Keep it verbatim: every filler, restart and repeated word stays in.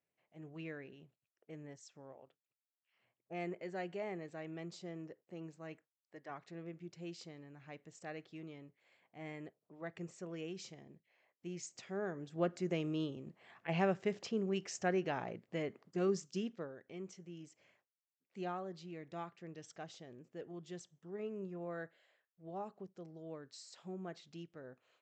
and weary in this world. And as again, as I mentioned, things like the doctrine of imputation and the hypostatic union and reconciliation, these terms, what do they mean? I have a fifteen-week study guide that goes deeper into these theology or doctrine discussions that will just bring your walk with the Lord so much deeper